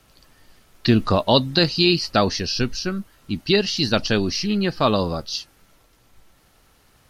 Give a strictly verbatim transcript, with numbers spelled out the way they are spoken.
"Tylko oddech jej stał się szybszym i piersi zaczęły silnie falować."